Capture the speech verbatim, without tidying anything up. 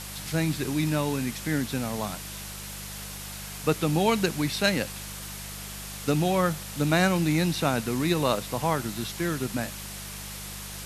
things that we know and experience in our lives. But the more that we say it, the more the man on the inside, the real us, the heart, or the spirit of man,